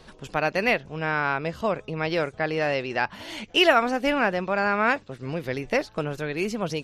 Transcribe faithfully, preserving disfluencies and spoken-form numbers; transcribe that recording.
pues para tener una mejor y mayor calidad de vida. Y lo vamos a hacer una temporada más, pues muy felices, con nuestro queridísimo